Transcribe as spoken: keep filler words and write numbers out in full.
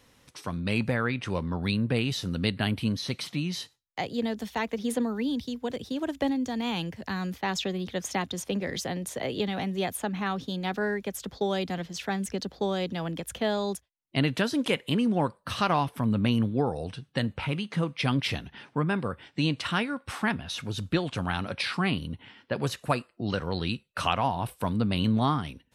from Mayberry to a Marine base in the mid nineteen sixties. Uh, you know, the fact that he's a Marine, he would he would have been in Da Nang um, faster than he could have snapped his fingers. And, uh, you know, and yet somehow he never gets deployed. None of his friends get deployed. No one gets killed. And it doesn't get any more cut off from the main world than Petticoat Junction. Remember, the entire premise was built around a train that was quite literally cut off from the main line.